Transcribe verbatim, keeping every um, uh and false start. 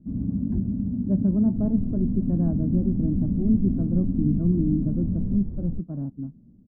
La segona part es qualificarà de zero a trenta punts i caldrà obtindre un mínim de dotze punts per a superar-la.